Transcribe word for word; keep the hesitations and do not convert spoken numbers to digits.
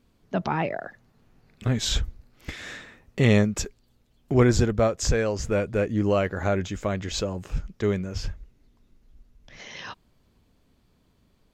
the buyer. Nice. And what is it about sales that, that you like, or how did you find yourself doing this?